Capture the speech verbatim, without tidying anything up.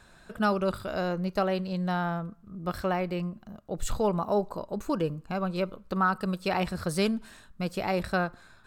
nodig, uh, niet alleen in uh, begeleiding op school, maar ook opvoeding. Hè? Want je hebt te maken met je eigen gezin, met je eigen